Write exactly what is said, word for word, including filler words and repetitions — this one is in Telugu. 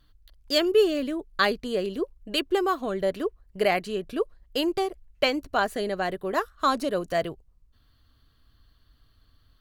ఎంబీఏలు, ఐటీఐలు, డిప్లొమా హోల్డర్లు, గ్రాడ్యుయేట్లు, ఇంటర్, టెన్త్ పాసైన వారు కూడా హాజరవుతారు.